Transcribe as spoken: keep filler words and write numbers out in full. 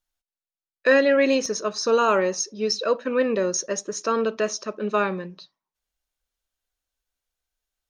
Early releases of Solaris used OpenWindows as the standard desktop environment.